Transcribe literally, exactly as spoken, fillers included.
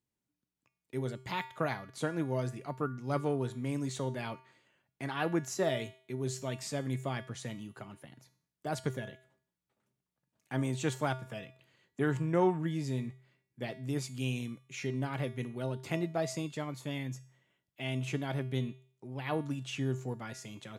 It was a packed crowd. It certainly was. The upper level was mainly sold out. And I would say it was like seventy-five percent UConn fans. That's pathetic. I mean, it's just flat pathetic. There's no reason that this game should not have been well attended by Saint John's fans and should not have been loudly cheered for by Saint John's.